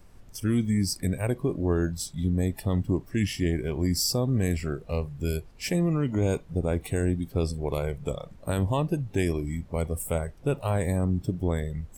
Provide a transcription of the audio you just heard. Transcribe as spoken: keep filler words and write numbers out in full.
Through these inadequate words, you may come to appreciate at least some measure of the shame and regret that I carry because of what I have done. I am haunted daily by the fact that I am to blame